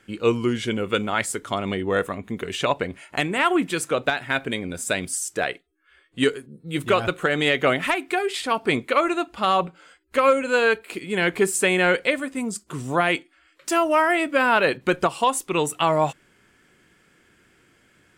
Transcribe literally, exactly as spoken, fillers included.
the illusion of a nice economy where everyone can go shopping. And now we've just got that happening in the same state. You, you've got yeah. the Premier going, hey, go shopping, go to the pub, go to the, you know, casino. Everything's great. Don't worry about it. But the hospitals are a